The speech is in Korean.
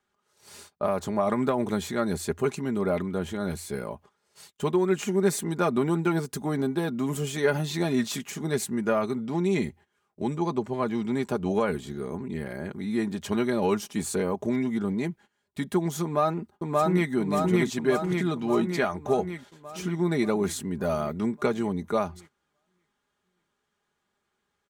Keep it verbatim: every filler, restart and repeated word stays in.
아, 정말 아름다운 그런 시간이었어요. 폴킴의 노래 아름다운 시간이었어요. 저도 오늘 출근했습니다. 논현동에서 듣고 있는데 눈 소식에 한 시간 일찍 출근했습니다. 그 눈이 온도가 높아가지고 눈이 다 녹아요 지금. 예, 이게 이제 저녁에는 얼 수도 있어요. 공육일오님 뒤통수만 송혜교님 저희 집에 퍼질러 누워 있지 않고 출근해 일하고 있습니다. 눈까지 오니까